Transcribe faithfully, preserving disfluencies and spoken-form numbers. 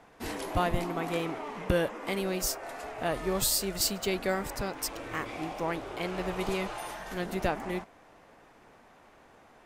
by the end of my game. But anyways, uh, you also see the C J Gareth task at the right end of the video, and I do that new